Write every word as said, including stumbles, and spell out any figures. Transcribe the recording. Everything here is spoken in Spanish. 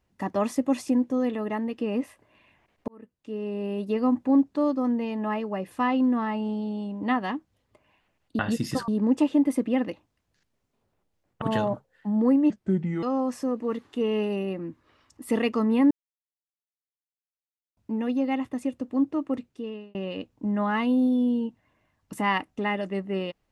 catorce por ciento de lo grande que es, porque llega un punto donde no hay wifi, no hay nada, Ah, y, sí, sí, esto- y mucha gente se pierde. he Como escuchado. muy misterioso porque se recomienda no llegar hasta cierto punto porque no hay, o sea, claro, desde